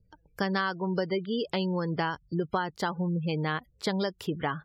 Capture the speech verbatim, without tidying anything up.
ꯀꯅꯥꯒꯨꯝꯕꯗꯒꯤ ꯑꯩꯉꯣꯟꯗ ꯂꯨꯄꯥ ꯆꯍꯨꯝ ꯍꯦꯟꯅ ꯆꯪꯂꯛꯈꯤꯕ꯭ꯔꯥ?